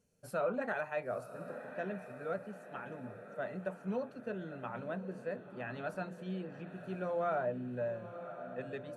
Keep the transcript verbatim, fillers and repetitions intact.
بس هقول لك على حاجة. أصل أنت بتتكلم في دلوقتي في معلومة، فأنت في نقطة المعلومات بالذات، يعني مثلا في جي بي تي اللي هو ال- اللي